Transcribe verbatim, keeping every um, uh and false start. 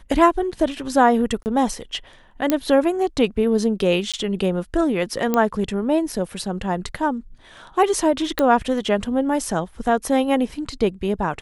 It happened that it was I who took the message, and observing that Digby was engaged in a game of billiards, and likely to remain so for some time to come, I decided to go after the gentleman myself without saying anything to Digby about